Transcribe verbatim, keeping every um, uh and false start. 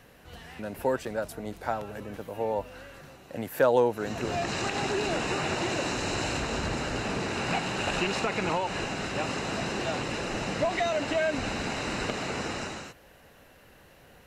And unfortunately, that's when he paddled right into the hole, and he fell over into it. He's stuck in the hole. Yeah. Go get him, Ken!